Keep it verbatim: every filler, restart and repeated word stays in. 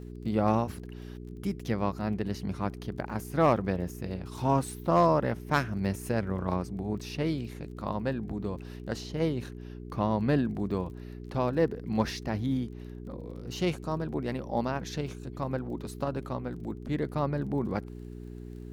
یافت، دید که واقعا دلش میخواد که به اسرار برسه، خواستار فهم سر و راز بود، شیخ کامل بود و یا شیخ کامل بود و طالب مشتهی. شیخ کامل بود یعنی عمر شیخ کامل بود، استاد کامل بود، پیر کامل بود و